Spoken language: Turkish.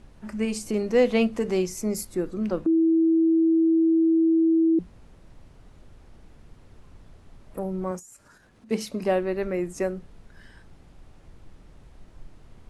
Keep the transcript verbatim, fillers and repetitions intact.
değiştiğinde renk de değişsin istiyordum da. Olmaz. beş milyar veremeyiz canım.